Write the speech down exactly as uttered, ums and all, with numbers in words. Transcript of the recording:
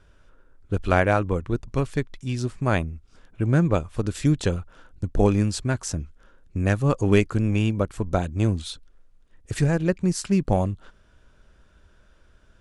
replied Albert with perfect ease of mind. "Remember, for the future, Napoleon's maxim, never awaken me but for bad news. If you had let me sleep on,